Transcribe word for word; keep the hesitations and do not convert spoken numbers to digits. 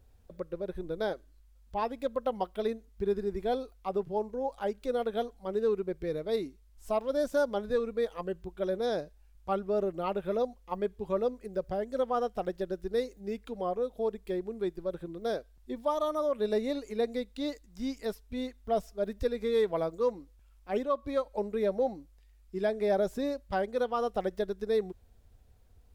பட்டு வருகின்றன. பாதிக்கப்பட்ட மக்களின் பிரதிநிதிகள், அதுபோன்று ஐக்கிய நாடுகள் மனித உரிமை பேரவை, சர்வதேச மனித உரிமை அமைப்புகள் என பல்வேறு நாடுகளும் அமைப்புகளும் இந்த பயங்கரவாத தடை சட்டத்தினை நீக்குமாறு கோரிக்கை முன்வைத்து வருகின்றன. இவ்வாறான ஒரு நிலையில் இலங்கைக்கு ஜிஎஸ்பி பிளஸ் வரிச்சலுகையை வழங்கும் ஐரோப்பிய ஒன்றியமும் இலங்கை அரசு பயங்கரவாத தடை சட்டத்தினை